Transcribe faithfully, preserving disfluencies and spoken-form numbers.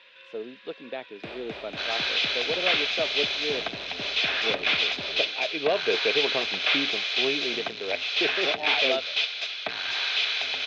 So looking back, it was a really fun process. So what about yourself? What's your growth? I love this. I think we're coming from two completely different directions. Yeah, I love it.